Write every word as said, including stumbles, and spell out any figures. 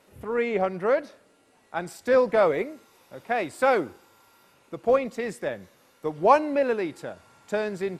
three hundred, and still going. Okay, so the point is then that one milliliter turns into